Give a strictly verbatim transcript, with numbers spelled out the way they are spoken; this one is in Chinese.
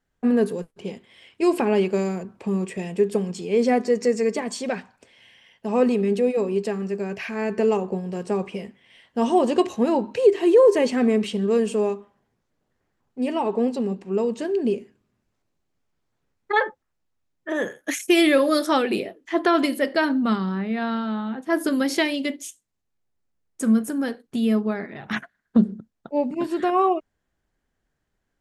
他们的昨天又发了一个朋友圈，就总结一下这这这个假期吧。然后里面就有一张这个她的老公的照片，然后我这个朋友 B 他又在下面评论说：“你老公怎么不露正脸？”嗯，黑人问号脸，他到底在干嘛呀？他怎么像一个，怎么这么爹味儿呀？我不知道，